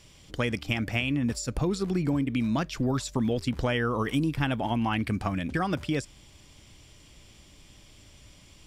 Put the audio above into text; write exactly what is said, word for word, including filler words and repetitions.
Play the campaign, and it's supposedly going to be much worse for multiplayer or any kind of online component. If you're on the P S